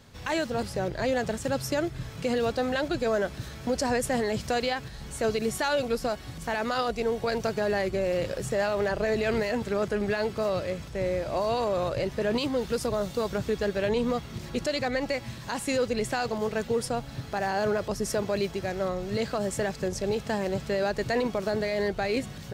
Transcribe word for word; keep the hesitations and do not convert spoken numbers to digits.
Hay otra opción, hay una tercera opción que es el voto en blanco y que bueno, muchas veces en la historia se ha utilizado, incluso Saramago tiene un cuento que habla de que se daba una rebelión mediante el voto en blanco, este, o el peronismo, incluso cuando estuvo proscrito el peronismo, históricamente ha sido utilizado como un recurso para dar una posición política, ¿no? Lejos de ser abstencionistas en este debate tan importante que hay en el país.